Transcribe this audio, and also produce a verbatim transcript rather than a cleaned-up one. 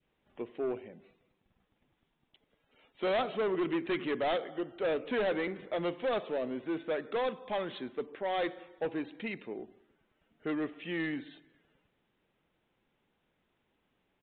before him. So that's what we're going to be thinking about. Uh, two headings, and the first one is this, that God punishes the pride of his people who refuse